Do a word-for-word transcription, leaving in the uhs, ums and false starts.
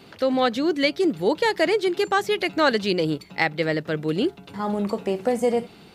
तो मौजूद, लेकिन वो क्या करें जिनके पास ये टेक्नोलॉजी नहीं? ऐप डेवलपर बोली, हम उनको पेपर्स दे रहे